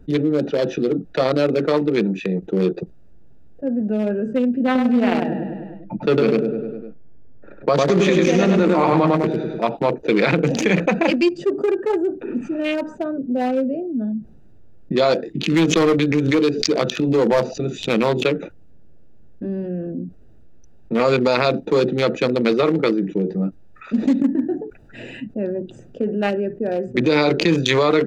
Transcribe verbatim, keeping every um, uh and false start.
yirmi metre açılırım. Ta nerede kaldı benim şeyim, tuvaletim? Tabii doğru. Senin plan bu yani. Tabii. Başka bir şey düşünen de ahmak, ahmaktır yani. E bir çukur kazıp içine yapsan daha iyi değil mi? Ya iki gün sonra bir rüzgar esti, açıldı o, bastınız içine, ne olacak? Hmm. Ne yapayım, ben her tuvaletimi yapacağım da mezar mı kazayım tuvaletime? Evet, kediler yapıyor. Bir de herkes civara